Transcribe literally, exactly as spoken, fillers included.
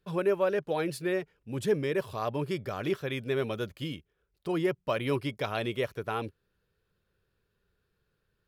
ہونے والے پوائنٹس نے مجھے میرے خوابوں کی گاڑی خریدنے میں مدد کی تو یہ پریوں کی کہانی کے اختتام